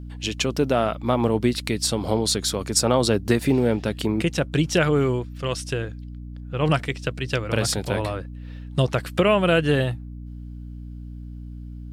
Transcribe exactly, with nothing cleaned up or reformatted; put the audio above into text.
že čo teda mám robiť, keď som homosexuál, keď sa naozaj definujem takým... Keď ťa priťahujú proste rovnaké, keď ťa priťahujú rovnaké pohlavie. No tak v prvom rade